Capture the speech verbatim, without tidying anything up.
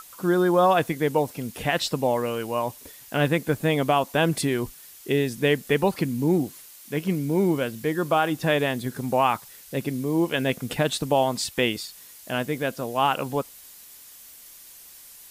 really well. I think they both can catch the ball really well. And I think the thing about them two is they, they both can move. They can move as bigger body tight ends who can block. They can move and they can catch the ball in space. And I think that's a lot of what